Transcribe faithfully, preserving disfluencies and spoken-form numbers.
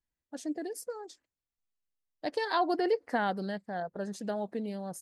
Achei interessante. É que é algo delicado, né, cara? Pra gente dar uma opinião